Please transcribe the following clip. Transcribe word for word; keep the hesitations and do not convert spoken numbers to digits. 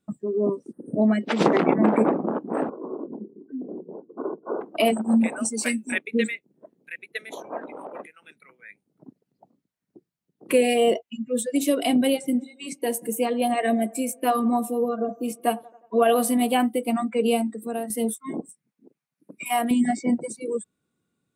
Approval o matrimonio. El que non, re, repíteme, repíteme su último porque non entrou ben. Que incluso dixo en varias entrevistas que se alguén era machista, homófobo, racista ou algo semellante que non querían que foran seus fans. E a min a xente si gusta.